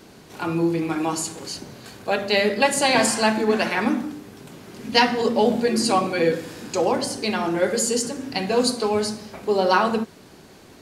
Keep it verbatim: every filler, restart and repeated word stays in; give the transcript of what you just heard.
I'm moving my muscles. But uh, let's say I slap you with a hammer. That will open some uh, doors in our nervous system, and those doors will allow the